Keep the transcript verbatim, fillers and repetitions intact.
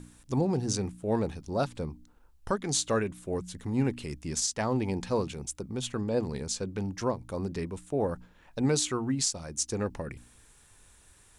The moment his informant had left him, Perkins started forth to communicate the astounding intelligence that Mister Manlius had been drunk on the day before at Mister Reeside's dinner party.